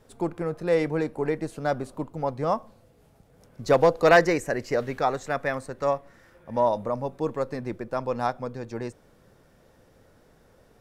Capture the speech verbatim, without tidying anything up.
Biscuit किणुथिले एइभଳି बीस सुना biscuit को मध्य जबत करा जाई सारी। अधिक आलोचना पे हम सहित ब्रह्मपुर प्रतिनिधि पीताम्बर नाहक जोड़ी।